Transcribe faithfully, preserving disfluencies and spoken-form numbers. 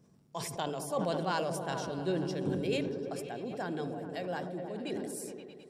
Aztán a szabad választáson döntsön a nép, aztán utána majd meglátjuk, hogy mi lesz.